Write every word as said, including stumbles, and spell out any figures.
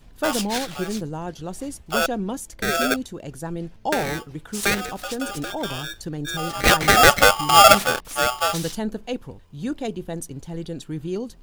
Furthermore, given the large losses, Russia must continue to examine all recruitment options in order to maintain a high level of human influx. On the tenth of April, U K Defence Intelligence revealed